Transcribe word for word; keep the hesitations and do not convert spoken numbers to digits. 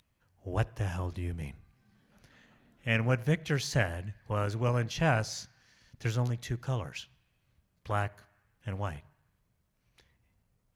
What the hell do you mean? And what Victor said was, well, in chess, there's only two colors, black and white.